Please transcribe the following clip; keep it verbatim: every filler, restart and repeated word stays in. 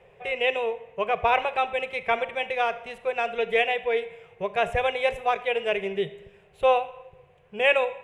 నేను ఒక ఫార్మా కంపెనీకి కమిట్మెంట్గా తీసుకొని అందులో జాయిన్ అయిపోయి ఒక సెవెన్ ఇయర్స్ వర్క్ చేయడం జరిగింది. సో నేను